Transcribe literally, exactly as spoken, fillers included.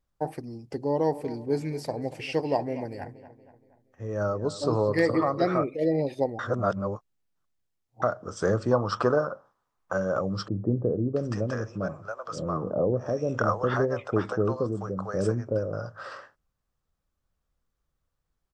في التجارة وفي البيزنس عموما، في الشغل عموما يعني. هي بص، هو ذكية بصراحة عندك جدا حق. وإدارة منظمة. حاجات معينة حق، بس هي فيها مشكلة، آه، أو مشكلتين تقريبا اللي أنا بسمعهم. يعني أول حاجة أنت محتاج لغة كوي- كويسة جدا، فأنت